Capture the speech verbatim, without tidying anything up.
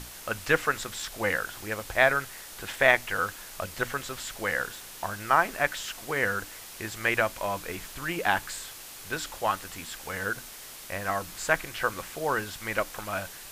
a difference of squares. We have a pattern to factor a difference of squares. Our nine x squared is made up of a three x, this quantity squared, and our second term, the four, is made up from a